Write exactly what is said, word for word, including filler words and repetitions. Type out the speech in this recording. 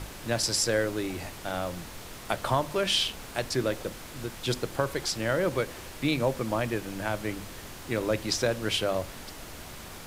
necessarily um, accomplish at to like the, the just the perfect scenario, but being open-minded and having, you know, like you said, Rochelle,